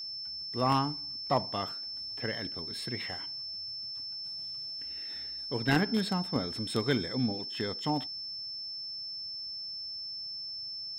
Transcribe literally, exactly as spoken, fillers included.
Lá dabbach tar elpa sricha. Och dan het New South Wales am so gille om moot je trant